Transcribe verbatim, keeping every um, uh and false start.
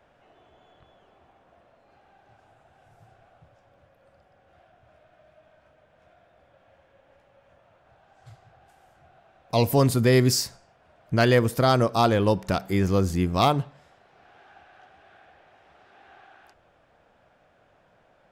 Alfonso Davis na lijevu stranu, ali lopta izlazi van.